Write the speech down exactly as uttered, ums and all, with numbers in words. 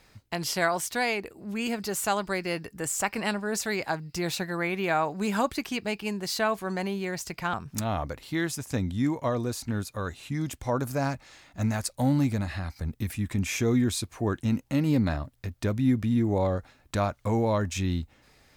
And Cheryl Strayed, we have just celebrated the second anniversary of Dear Sugar Radio. We hope to keep making the show for many years to come. Ah, but here's the thing. You, our listeners, are a huge part of that, and that's only going to happen if you can show your support in any amount at W B U R dot org